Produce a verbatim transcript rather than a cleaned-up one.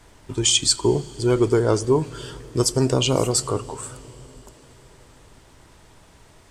do ścisku, złego dojazdu, do cmentarza oraz korków.